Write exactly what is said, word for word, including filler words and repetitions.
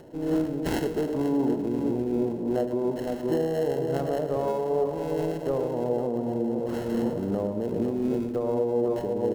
بگوییم نگفته همه را می‌دانیم نام عیسی که